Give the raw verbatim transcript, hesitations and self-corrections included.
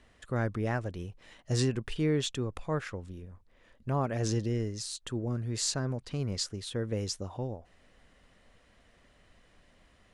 describe reality as it appears to a partial view, not as it is to one who simultaneously surveys the whole.